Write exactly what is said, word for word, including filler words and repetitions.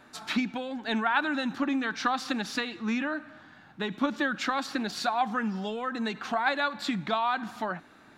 people, and rather than putting their trust in a state leader, they put their trust in a sovereign Lord, and they cried out to God for help.